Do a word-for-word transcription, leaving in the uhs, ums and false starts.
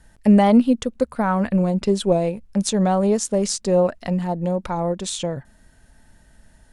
And then he took the crown and went his way, and Sir Melias lay still and had no power to stir.